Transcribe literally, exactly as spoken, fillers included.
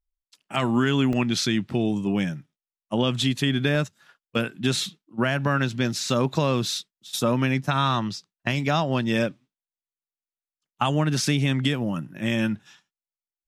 I really wanted to see pull the win. I love G T to death, but just Radburn has been so close so many times. Ain't got one yet. I wanted to see him get one. And